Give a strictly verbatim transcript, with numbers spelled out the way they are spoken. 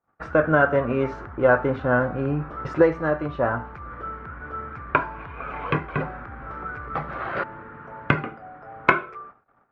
Step natin is i-atin siyang i-slice natin siya.